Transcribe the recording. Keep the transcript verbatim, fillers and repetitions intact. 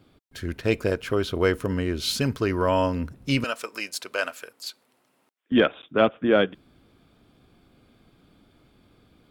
To take that choice away from me is simply wrong, even if it leads to benefits. Yes, that's the idea.